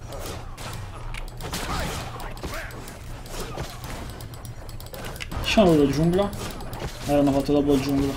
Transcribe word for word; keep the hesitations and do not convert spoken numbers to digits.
Lasciamo la giungla. Era una volta dopo il giungla.